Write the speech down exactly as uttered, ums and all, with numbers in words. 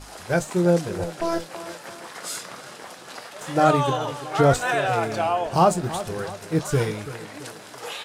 The rest of them, and it's not even just a positive story. It's a